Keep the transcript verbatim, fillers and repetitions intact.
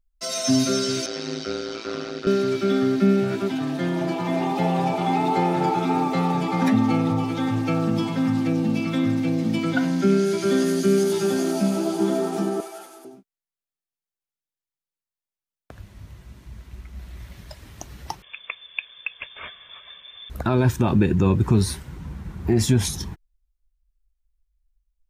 I left that bit though because it's just